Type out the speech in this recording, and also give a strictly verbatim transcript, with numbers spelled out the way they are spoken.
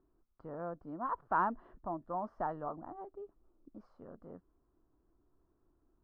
dit ma femme pendant sa longue maladie. Monsieur de